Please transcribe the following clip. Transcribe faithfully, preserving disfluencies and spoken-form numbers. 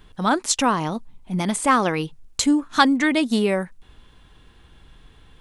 A month's trial, and then a salary, two hundred a year.